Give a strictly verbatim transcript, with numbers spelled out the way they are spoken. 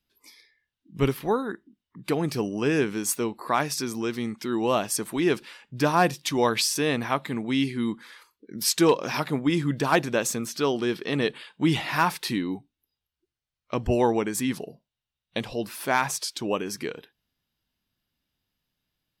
But if we're going to live as though Christ is living through us, if we have died to our sin, how can we who still, how can we who died to that sin still live in it? We have to abhor what is evil and hold fast to what is good.